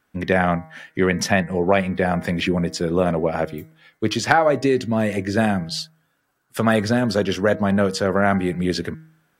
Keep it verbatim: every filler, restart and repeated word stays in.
down your intent or writing down things you wanted to learn or what have you, which is how I did my exams. For my exams, I just read my notes over ambient music and